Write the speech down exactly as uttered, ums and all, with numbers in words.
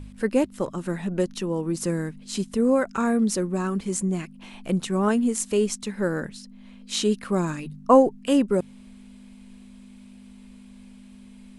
Forgetful of her habitual reserve, she threw her arms around his neck, and drawing his face to hers, she cried, "Oh, Abram!"